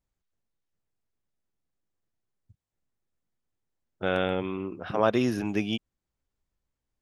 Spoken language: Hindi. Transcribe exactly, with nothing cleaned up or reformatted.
अम, हमारी जिंदगी